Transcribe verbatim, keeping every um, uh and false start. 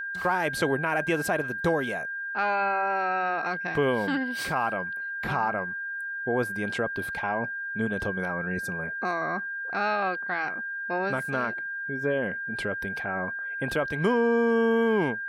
Scribe, so we're not at the other side of the door yet. Uh, okay. Boom. Caught him. Caught him. What was it? The interruptive cow? Nuna told me that one recently. Oh. Oh, crap. What was knock, it? Knock, knock. Who's there? Interrupting cow. Interrupting moo!